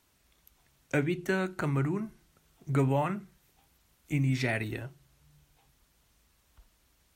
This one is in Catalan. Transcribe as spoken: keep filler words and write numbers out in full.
Habita a Camerun, Gabon i Nigèria.